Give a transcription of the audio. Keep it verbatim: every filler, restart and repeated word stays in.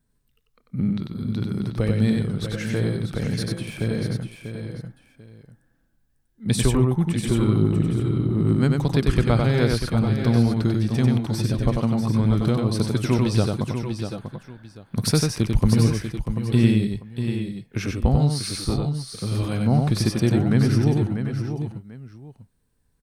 de ne pas aimer ce que je fais, de ne pas aimer ce que tu fais. Mais sur le coup, tu te, tu te, même quand tu es préparé à ce qu'en étant auto-édité, on ne te considère pas vraiment comme un auteur, ça te fait toujours bizarre. Quoi. Donc ça, c'était le premier refus. Et, et je pense vraiment que c'était le même jour